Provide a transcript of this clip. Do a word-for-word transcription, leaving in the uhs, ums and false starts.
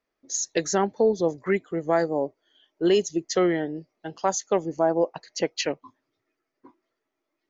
Examples of Greek Revival, Late Victorian, and Classical Revival architecture.